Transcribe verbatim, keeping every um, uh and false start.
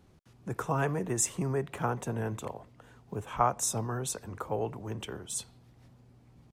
The climate is humid continental, with hot summers and cold winters.